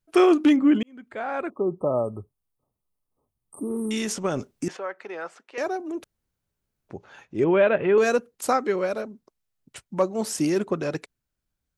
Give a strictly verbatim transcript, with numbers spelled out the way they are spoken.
Então, os bingolinhos do cara, coitado. Que isso, mano. Isso é uma criança que era muito. Pô. Eu era, eu era, sabe, eu era tipo, bagunceiro quando eu era criança.